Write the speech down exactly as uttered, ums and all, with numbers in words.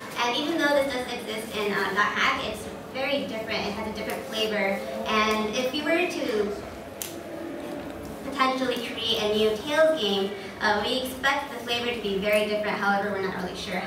And even though this doesn't exist in uh, .hack, it's very different. It has a different flavor. And if you were to potentially create a new Tales game, uh, we expect the flavor to be very different. However, we're not really sure